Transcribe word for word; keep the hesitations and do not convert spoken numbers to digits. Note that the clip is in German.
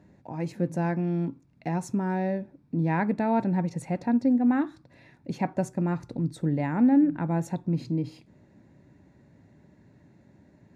Oh, ich würde sagen, erstmal ein Jahr gedauert, dann habe ich das Headhunting gemacht. Ich habe das gemacht, um zu lernen, aber es hat mich nicht